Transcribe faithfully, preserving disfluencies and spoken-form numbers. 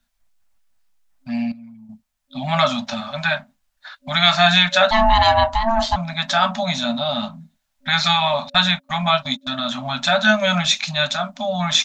음, 너무나 좋다. 근데 우리가 사실 짜장면에는 빼놓을 수 없는 게 짬뽕이잖아. 그래서 사실 그런 말도 있잖아. 정말 짜장면을 시키냐, 짬뽕을